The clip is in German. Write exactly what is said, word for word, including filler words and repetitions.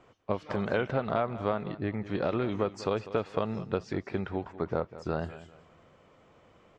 Auf dem Elternabend waren irgendwie alle überzeugt davon, dass ihr Kind hochbegabt sei.